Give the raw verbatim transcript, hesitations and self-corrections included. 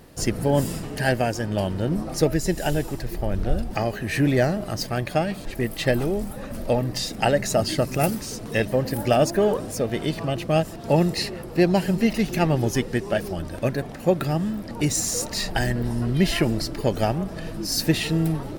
Sie wohnt teilweise in London. So, wir sind alle gute Freunde. Auch Julien aus Frankreich spielt Cello. Und Alex aus Schottland, er wohnt in Glasgow, so wie ich manchmal. Und wir machen wirklich Kammermusik mit bei Freunden. Und das Programm ist ein Mischungsprogramm zwischen